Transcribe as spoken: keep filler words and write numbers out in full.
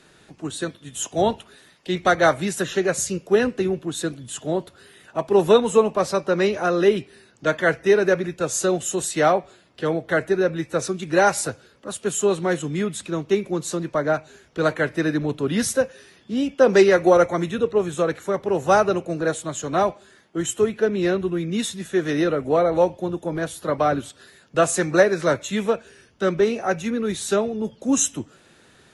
por cento de desconto. Quem pagar à vista chega a cinquenta e um por cento de desconto. Aprovamos no ano passado também a lei da carteira de habilitação social, que é uma carteira de habilitação de graça para as pessoas mais humildes que não têm condição de pagar pela carteira de motorista. E também agora, com a medida provisória que foi aprovada no Congresso Nacional, eu estou encaminhando no início de fevereiro agora, logo quando começam os trabalhos da Assembleia Legislativa, também a diminuição no custo